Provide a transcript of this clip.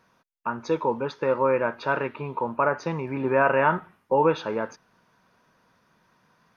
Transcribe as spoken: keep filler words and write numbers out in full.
Antzeko beste egoera txarrekin konparatzen ibili beharrean, hobe saiatzea.